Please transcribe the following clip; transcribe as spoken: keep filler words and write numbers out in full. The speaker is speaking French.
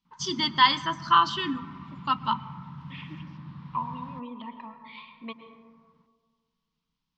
Petit détail, ça sera chelou, pourquoi pas. Oui, oui, d'accord. Mais